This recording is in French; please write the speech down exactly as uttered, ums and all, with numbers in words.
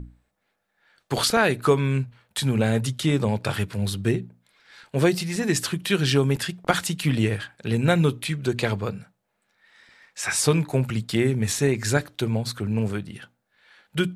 Pour ça, et comme tu nous l'as indiqué dans ta réponse B, on va utiliser des structures géométriques particulières, les nanotubes de carbone. Ça sonne compliqué, mais c'est exactement ce que le nom veut dire. De